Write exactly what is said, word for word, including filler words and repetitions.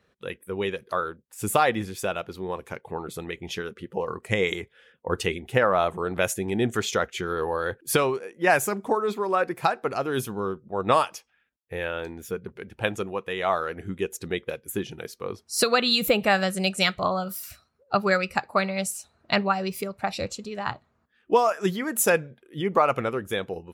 like the way that our societies are set up is we want to cut corners on making sure that people are okay or taken care of or investing in infrastructure. Or so, yeah, some corners we're allowed to cut, but others were, were not. And so it depends on what they are and who gets to make that decision, I suppose. So what do you think of as an example of, of where we cut corners and why we feel pressure to do that? Well, you had said, you brought up another example